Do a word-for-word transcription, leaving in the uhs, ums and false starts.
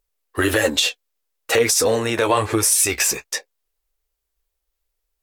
Revenge takes only the one who seeks it.